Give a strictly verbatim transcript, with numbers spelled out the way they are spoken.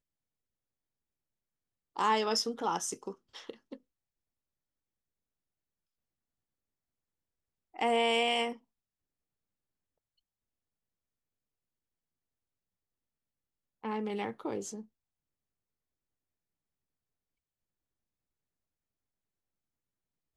Ah, eu acho um clássico. É, ai, melhor coisa.